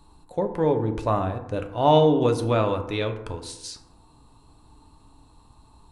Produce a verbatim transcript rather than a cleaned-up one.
Corporal replied that all was well at the outposts.